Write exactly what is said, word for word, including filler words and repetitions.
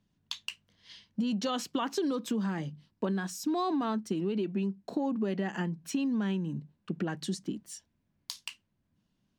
The Jos Plateau no too high, but na small mountain wey dey bring cold weather and tin mining to Plateau State.